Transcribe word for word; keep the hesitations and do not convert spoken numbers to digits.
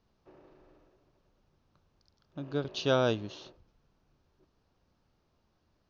огорчаюсь